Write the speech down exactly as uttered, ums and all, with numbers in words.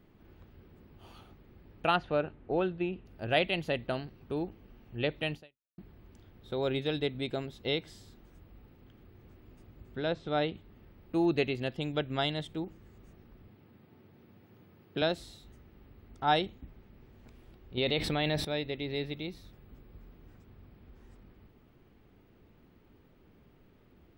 transfer all the right hand side term to left hand side. So our result that becomes x plus y, two that is nothing but minus two, plus I, here x minus y that is as it is,